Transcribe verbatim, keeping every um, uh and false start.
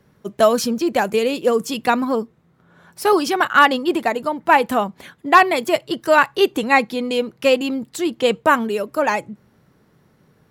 度甚至调伫咧优质刚好。所以为什么阿玲一直甲你讲拜托，咱的这一个一定爱紧啉，加啉水，加放尿，过来